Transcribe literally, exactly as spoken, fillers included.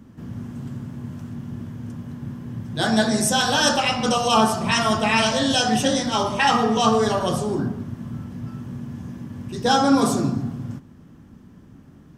لأن الإنسان لا يتعبد الله سبحانه وتعالى إلا بشيء أوحاه الله إلى الرسول كتابا وسنة.